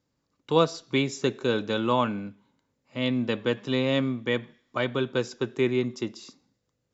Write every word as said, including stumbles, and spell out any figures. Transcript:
Tuas Bay Circle, the Lawn, and the Bethlehem Bible Presbyterian Church.